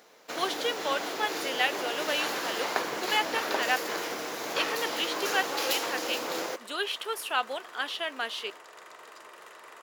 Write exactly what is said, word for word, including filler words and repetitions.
পশ্চিম বর্ধমান জেলার জলবায়ু ভালো, খুব একটা খারাপ না। এখানে বৃষ্টিপাত হয়ে থাকে জ্যৈষ্ঠ, শ্রাবণ, আষাঢ় মাসে।